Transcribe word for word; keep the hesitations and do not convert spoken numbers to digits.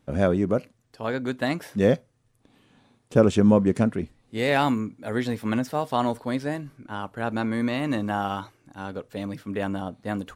How are you, bud? Tiger, good, thanks. Yeah? Tell us your mob, your country. Yeah, I'm originally from Innisfail, far north Queensland. Uh, proud Mammoo man, and uh, I uh, got family from down the down the